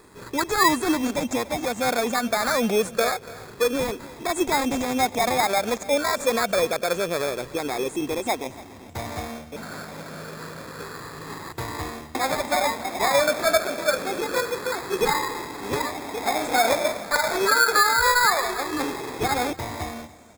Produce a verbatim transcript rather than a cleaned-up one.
Udah usul lebih cetek jasa raisan tanah unggusto. Pues básicamente yo vengo aquí a regalarles una cena para el catorce de febrero. ¿Qué onda? ¿Les interesa qué? Ya,